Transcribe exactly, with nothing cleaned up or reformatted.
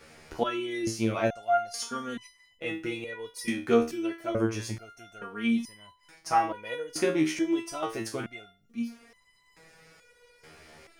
plays, you know, at the line of scrimmage and being able to go through their coverages and go through their reads in a timely manner. It's going to be extremely tough. It's going to be a be